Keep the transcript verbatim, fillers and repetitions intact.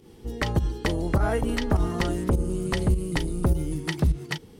providing money.